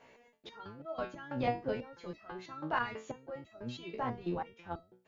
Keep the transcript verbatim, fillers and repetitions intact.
承诺将严格要求厂商把相关程序办理完成。